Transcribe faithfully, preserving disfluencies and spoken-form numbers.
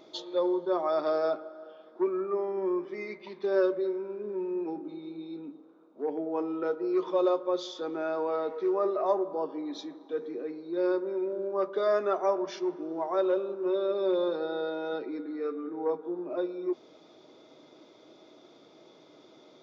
استودعها كل في كتاب مبين. وهو الذي خلق السماوات والأرض في ستة أيام وكان عرشه على الماء ليبلوكم أيكم